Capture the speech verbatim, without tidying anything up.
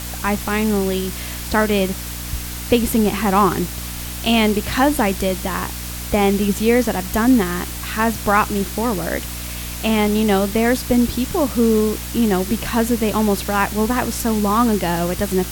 I finally started facing it head on. And because I did that, then these years that I've done that has brought me forward. And, you know, there's been people who, you know, because of they almost were like, well, that was so long ago, it doesn't